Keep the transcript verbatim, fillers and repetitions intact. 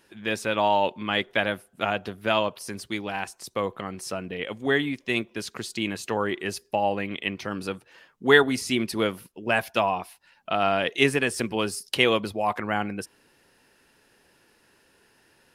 this at all, Mike, that have uh, developed since we last spoke on Sunday, of where you think this Christina story is falling in terms of where we seem to have left off? Uh, is it as simple as Caleb is walking around in this?